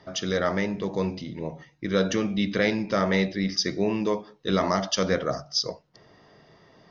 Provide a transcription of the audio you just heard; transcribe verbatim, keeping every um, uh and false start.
acceleramento continuo, in ragione di trenta metri il secondo della marcia del razzo.